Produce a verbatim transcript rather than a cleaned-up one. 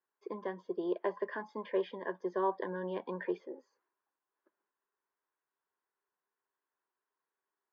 in density as the concentration of dissolved ammonia increases.